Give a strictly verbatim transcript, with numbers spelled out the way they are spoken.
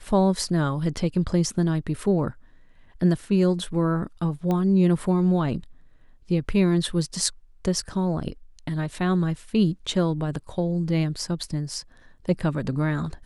fall of snow had taken place the night before, and the fields were of one uniform white. The appearance was dis- discolored, and I found my feet chilled by the cold, damp substance that covered the ground.